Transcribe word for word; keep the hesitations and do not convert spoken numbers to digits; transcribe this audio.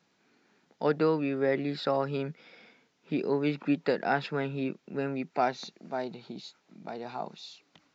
although we rarely saw him, he always greeted us when he when we passed by the his by the house.